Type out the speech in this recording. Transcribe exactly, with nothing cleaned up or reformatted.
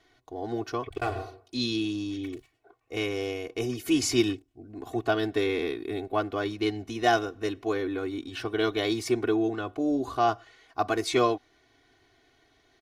como mucho. Claro. Y eh, es difícil justamente en cuanto a identidad del pueblo. Y, y yo creo que ahí siempre hubo una puja. Apareció